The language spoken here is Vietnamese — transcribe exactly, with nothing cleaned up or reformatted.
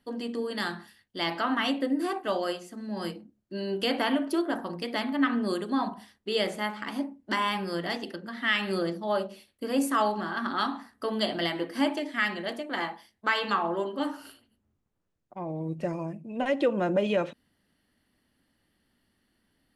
công ty tôi nè là có máy tính hết rồi, xong rồi ừ, kế toán lúc trước là phòng kế toán có năm người đúng không, bây giờ sa thải hết ba người đó, chỉ cần có hai người thôi. Tôi thấy sau mà hả công nghệ mà làm được hết chắc hai người đó chắc là bay màu luôn quá. Ồ trời, nói chung là bây giờ